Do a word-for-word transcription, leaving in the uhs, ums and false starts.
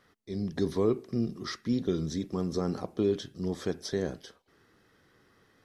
In gewölbten Spiegeln sieht man sein Abbild nur verzerrt.